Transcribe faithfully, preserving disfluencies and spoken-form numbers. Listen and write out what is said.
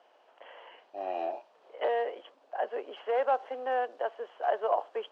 Mhm. Äh, ich, also ich selber finde, dass es also auch wichtig